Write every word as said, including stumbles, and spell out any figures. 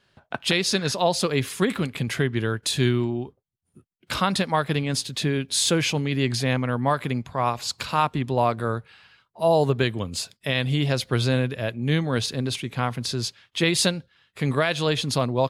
Jason is also a frequent contributor to Content Marketing Institute, Social Media Examiner, Marketing Profs, Copy Blogger, all the big ones. And he has presented at numerous industry conferences. Jason, congratulations on welcoming